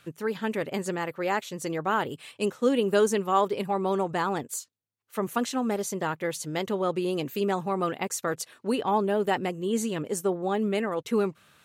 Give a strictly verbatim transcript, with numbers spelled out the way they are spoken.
than three hundred enzymatic reactions in your body, including those involved in hormonal balance. From functional medicine doctors to mental well-being and female hormone experts, we all know that magnesium is the one mineral to improve